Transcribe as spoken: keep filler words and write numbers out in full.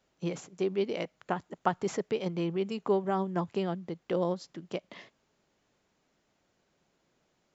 yes, they really at participate and they really go round knocking on the doors to get